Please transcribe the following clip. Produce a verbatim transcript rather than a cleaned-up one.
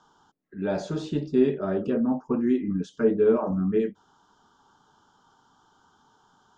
La société a également produit une Spyder nommée '.